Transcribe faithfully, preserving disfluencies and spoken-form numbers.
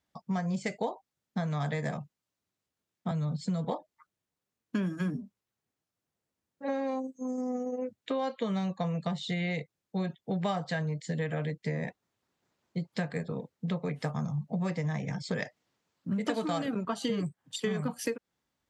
まあ、ニセコあの、あれだよ。あの、スノボうんうん。うーんと、あとなんか昔、お、おばあちゃんに連れられて行ったけど、どこ行ったかな覚えてないや、それ。行ったこ私もね、とある。昔、うん。うん。中学生